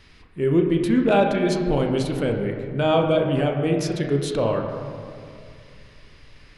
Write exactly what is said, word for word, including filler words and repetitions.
It would be too bad to disappoint Mister Fenwick, now that we have made such a good start.